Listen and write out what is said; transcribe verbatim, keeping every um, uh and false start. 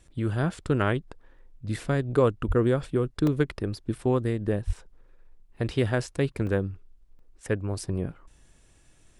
You have tonight defied God to carry off your two victims before their death, and he has taken them, said Monseigneur.